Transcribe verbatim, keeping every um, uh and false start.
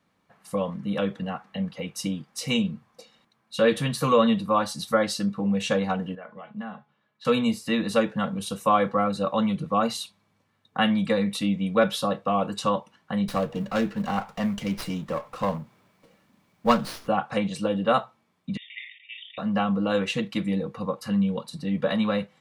from the OpenApp M K T team. So to install it on your device, it's very simple, and we'll show you how to do that right now. So all you need to do is open up your Safari browser on your device, and you go to the website bar at the top and you type in open app m k t dot com. Once that page is loaded up, you just hit the button down below. It should give you a little pop-up telling you what to do, but anyway,